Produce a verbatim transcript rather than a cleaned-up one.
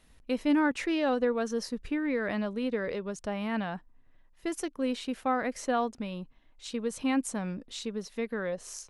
If in our trio there was a superior and a leader, it was Diana. Physically, she far excelled me. She was handsome, she was vigorous.